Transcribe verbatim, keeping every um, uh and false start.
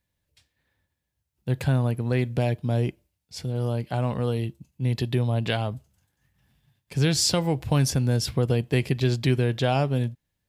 they're kind of like laid back mate. So they're like, I don't really need to do my job. Because there's several points in this where like they could just do their job and